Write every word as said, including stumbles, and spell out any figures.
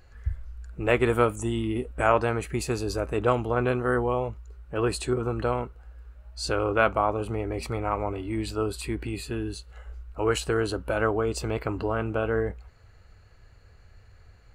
Negative of the battle damage pieces is that they don't blend in very well. At least two of them don't. So that bothers me. It makes me not want to use those two pieces. I wish there was a better way to make them blend better.